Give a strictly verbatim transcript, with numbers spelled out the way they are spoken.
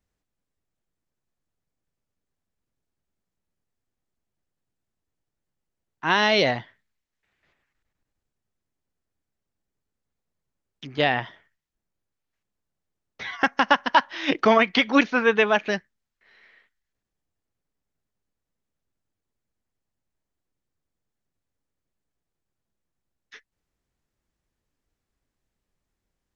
Ah, ya, ya. ¿Cómo en qué curso se te pasa?